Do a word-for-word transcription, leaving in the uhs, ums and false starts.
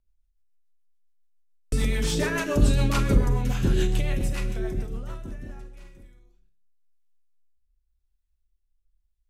Shadows in my room, can't take back the love.